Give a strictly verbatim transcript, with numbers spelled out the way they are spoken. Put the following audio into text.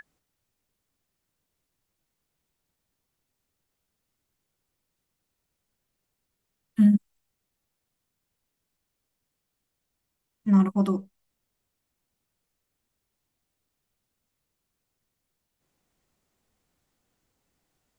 うん。なるほど。